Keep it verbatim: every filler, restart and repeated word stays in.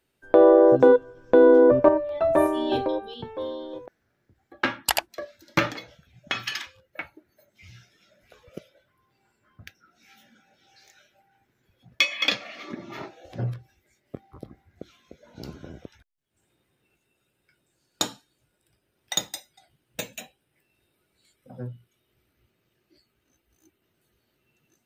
Ayan, ito waiting. Okay.